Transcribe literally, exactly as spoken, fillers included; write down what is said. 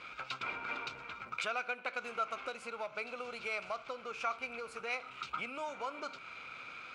ಜಲಕಂಟಕದಿಂದ ತತ್ತರಿಸಿರುವ ಬೆಂಗಳೂರಿಗೆ ಮತ್ತೊಂದು ಶಾಕಿಂಗ್ ನ್ಯೂಸ್ ಇದೆ. ಇನ್ನೂ ಒಂದು